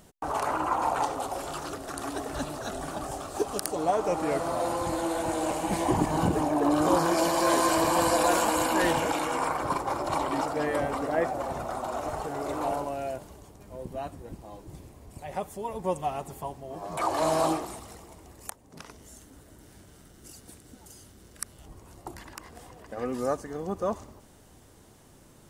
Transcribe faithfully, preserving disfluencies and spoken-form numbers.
Wat geluid had hij ook. Die twee uh, drijven. Ze hebben al, uh, al het water weggehaald. Hij had voor ook wat water, valt me op. Ja, maar dat doet het hartstikke goed, toch?